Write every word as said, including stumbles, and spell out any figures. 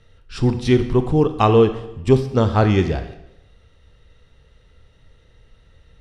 সূর্যের প্রখর আলোয় জ্যোৎস্না হারিয়ে যায়।